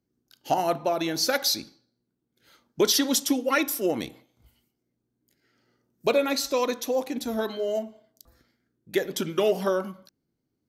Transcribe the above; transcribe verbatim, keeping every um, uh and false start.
hard body and sexy. But she was too white for me. But then I started talking to her more, getting to know her.